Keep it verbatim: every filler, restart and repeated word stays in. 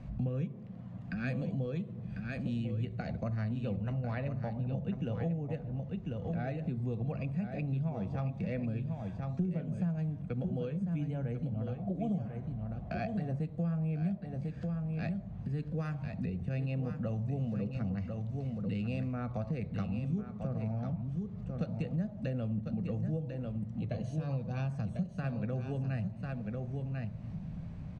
mới. Đấy, mẫu mới. Đấy, thì mới. Hiện tại là con hàng như kiểu năm ngoái em có cái mẫu ích lờ ô đấy, cái mẫu ích lờ ô. Đấy, thì vừa có một anh khách đấy, anh ấy hỏi xong thì em mới hỏi xong tư vấn sang anh cái mẫu mới. Video đấy thì nó đã cũ rồi. Đấy thì nó đã cũ. Đấy, đây là dây quang em nhé. Đây là dây quang em nhé. Dây quang để cho anh em một đầu vuông một đầu thẳng này. Đầu vuông một đầu để anh em có thể cắm rút cho nó thuận tiện nhất. Đây là một đầu vuông, đây là một tại sao người ta sản xuất ra một cái đầu vuông này, ra một cái đầu vuông này.